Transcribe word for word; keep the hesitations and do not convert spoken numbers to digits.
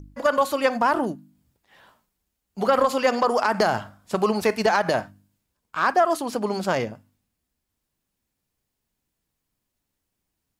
bukan Rasul yang baru. Bukan Rasul yang baru ada. Sebelum saya tidak ada. Ada Rasul sebelum saya.